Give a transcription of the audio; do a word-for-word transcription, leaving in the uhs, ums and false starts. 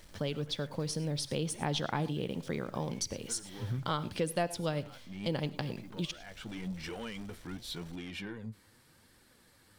played with turquoise in their space as you're ideating for your own space. Mm-hmm. Um, because that's what, and I, I you actually enjoying the fruits of leisure and